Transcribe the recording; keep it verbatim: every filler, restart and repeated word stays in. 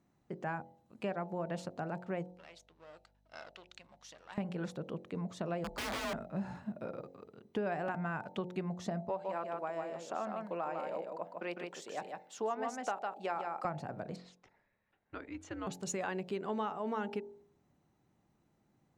sitä kerran vuodessa tällä Great Place to Work-tutkimuksella, henkilöstötutkimuksella, joka on työelämätutkimukseen pohjautuva ja jossa on niin kuin laaja joukko yrityksiä Suomesta ja kansainvälisesti. No itse nostaisin ainakin oma, omaankin